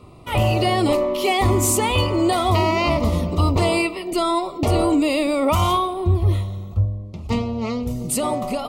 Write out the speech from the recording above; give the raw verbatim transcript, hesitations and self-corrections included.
And I can't say no, but baby, don't do me wrong. Don't go.